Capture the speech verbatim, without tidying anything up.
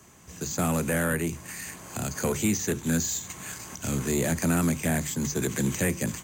The solidarity, uh, cohesiveness of the economic actions that have been taken.